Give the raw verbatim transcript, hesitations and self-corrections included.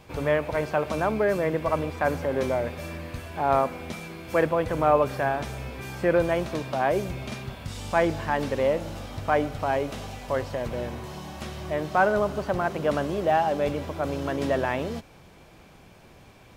So meron po kayong cellphone number, meron din po kaming Sun Cellular. Uh, pwede po kayong tumawag sa zero nine two five, five hundred, five five four seven. And para naman po sa mga taga Manila, meron din po kaming Manila Line.